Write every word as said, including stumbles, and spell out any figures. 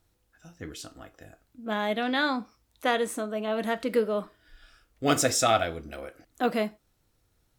I thought they were something like that. I don't know. That is something I would have to Google. Once I saw it, I would know it. Okay.